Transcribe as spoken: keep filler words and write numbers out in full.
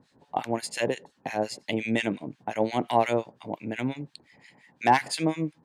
I want to set it as a minimum. I don't want auto, I want minimum. Maximum,